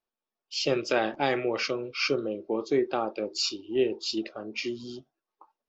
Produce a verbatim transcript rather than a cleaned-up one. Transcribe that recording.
现在爱默生是美国最大的企业集团之一。